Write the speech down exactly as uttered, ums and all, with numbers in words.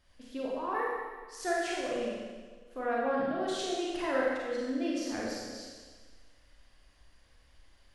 If you are, search away, for I want no shady characters in these houses.